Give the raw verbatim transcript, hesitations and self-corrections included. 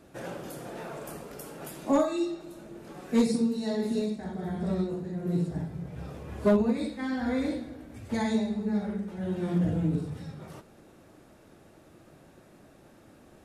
Hoy es un día de fiesta para todos los peronistas, como es cada vez que hay alguna reunión peronista.